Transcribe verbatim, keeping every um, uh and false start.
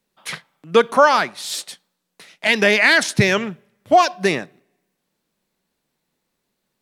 the Christ. And they asked him, what then?